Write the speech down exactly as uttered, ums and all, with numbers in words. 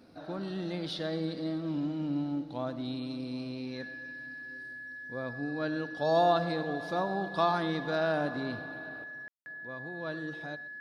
كل شيء قدير وهو القاهر فوق عباده وهو الحكيم